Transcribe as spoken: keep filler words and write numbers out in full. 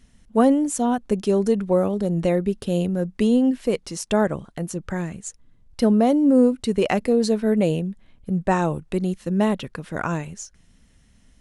One sought the gilded world, and there became a being fit to startle and surprise, till men moved to the echoes of her name and bowed beneath the magic of her eyes.